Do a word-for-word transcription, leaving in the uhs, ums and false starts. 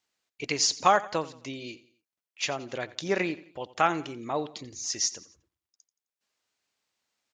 It is part of the Chandragiri-Pottangi mountain system.